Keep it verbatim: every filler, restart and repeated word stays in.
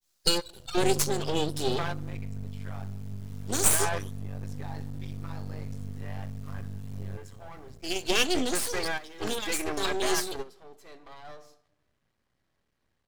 Öğretmen oldu. Nasıl? Yani nasıl? Üniversiteden mezun.